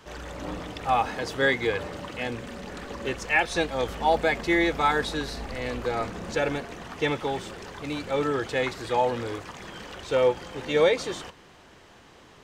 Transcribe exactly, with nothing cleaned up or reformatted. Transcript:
Ah, that's very good. And it's absent of all bacteria, viruses, and um, sediment, chemicals. Any odor or taste is all removed. So with the Oasis